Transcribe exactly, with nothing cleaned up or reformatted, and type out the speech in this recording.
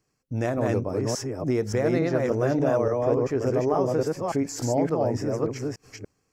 nano and device. The advantage of the Lindauer approach is that it allows us to treat small devices